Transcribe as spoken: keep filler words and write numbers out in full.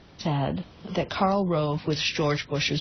said that Karl Rove was George Bush's